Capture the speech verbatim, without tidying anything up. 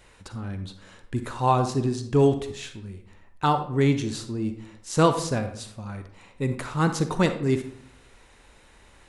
times, because it is doltishly, outrageously self-satisfied, and consequently